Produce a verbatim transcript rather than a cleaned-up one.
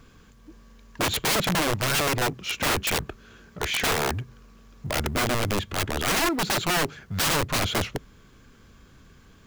Responsible environmental stewardship assured by the building of these pipelines. How long was this whole vetting process?